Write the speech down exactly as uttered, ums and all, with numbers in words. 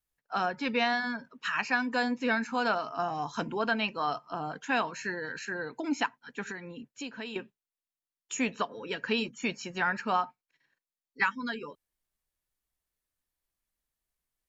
呃，这边爬山跟自行车的呃很多的那个呃 trail 是是共享的，就是你既可以去走，也可以去骑自行车。然后呢，有